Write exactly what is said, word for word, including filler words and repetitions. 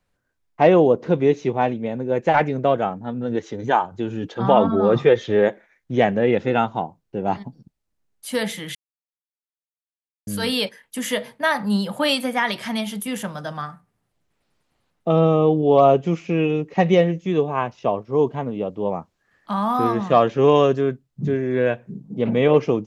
还有我特别喜欢里面那个嘉靖道长他们那个形象，就是陈宝国哦，确实演的也非常好，对吧？嗯，确实是。所嗯。以就是，那你会在家里看电视剧什么的吗？呃，我就是看电视剧的话，小时候看的比较多嘛，就是哦，小时候就就是也没有手